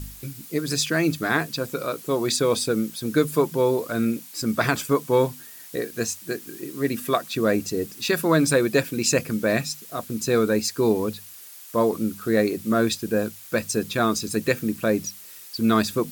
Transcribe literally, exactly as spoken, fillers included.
it was a strange match. I, th- I thought we saw some, some good football and some bad football. It, this, it really fluctuated. Sheffield Wednesday were definitely second best up until they scored. Bolton created most of the better chances. They definitely played some nice football.